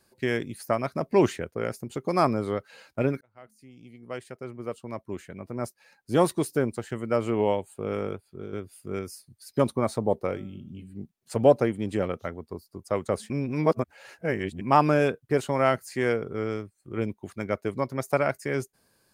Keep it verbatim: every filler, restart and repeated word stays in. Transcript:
i w Stanach na plusie. To ja jestem przekonany, że na rynkach akcji I WIG dwadzieścia też by zaczął na plusie. Natomiast w związku z tym, co się wydarzyło w, w, w, z piątku na sobotę i, i w sobotę i w niedzielę, tak, bo to, to cały czas się... Mamy pierwszą reakcję rynków negatywną, natomiast ta reakcja jest